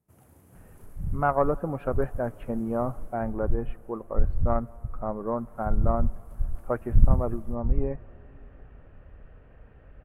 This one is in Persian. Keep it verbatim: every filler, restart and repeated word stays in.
مقالات مشابه در کنیا، بنگلادش، بلغارستان، کامرون، فنلاند، پاکستان و روزنامه